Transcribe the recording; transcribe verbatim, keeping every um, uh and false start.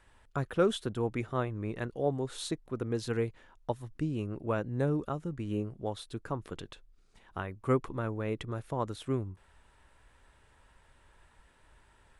I closed the door behind me, and almost sick with the misery of a being where no other being was to comfort it, I groped my way to my father's room.